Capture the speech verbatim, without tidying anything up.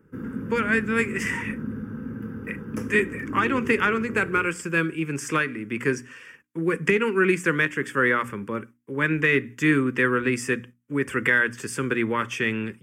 But I like. I don't think I don't think that matters to them even slightly, because they don't release their metrics very often. But when they do, they release it with regards to somebody watching